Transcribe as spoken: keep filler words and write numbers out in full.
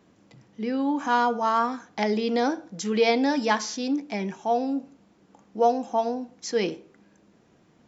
Lui Hah Wah Elena Juliana Yasin and Wong Hong Suen